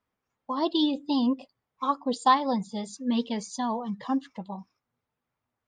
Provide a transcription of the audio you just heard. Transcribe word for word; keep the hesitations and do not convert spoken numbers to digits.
Why do you think awkward silences make us so uncomfortable?